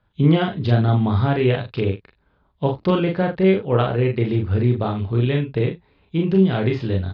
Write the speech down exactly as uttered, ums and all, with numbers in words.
ᱤᱧᱟᱹᱜ ᱡᱟᱱᱟᱢ ᱢᱟᱦᱟ ᱨᱮᱭᱟᱜ ᱠᱮᱠ ᱚᱠᱛᱚ ᱞᱮᱠᱟᱛᱮ ᱚᱲᱟᱜ ᱨᱮ ᱰᱮᱞᱤᱵᱷᱟᱨᱤ ᱵᱟᱝ ᱦᱩᱭ ᱞᱮᱱᱛᱮ ᱤᱧ ᱫᱩᱧ ᱟᱹᱲᱤᱥ ᱞᱮᱱᱟ ᱾